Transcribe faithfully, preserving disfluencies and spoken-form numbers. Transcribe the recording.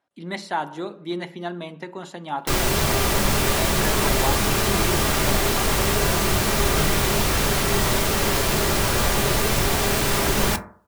Il messaggio viene finalmente consegnato